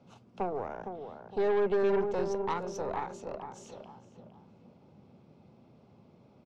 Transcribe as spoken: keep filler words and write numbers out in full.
four. Here we're dealing with those oxoacids.